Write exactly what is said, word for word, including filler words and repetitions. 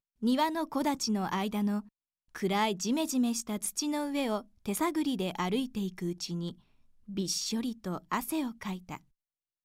庭の木立の間の暗いジメジメした土の上を手探りで歩いていくうちにびっしょりと汗をかいた。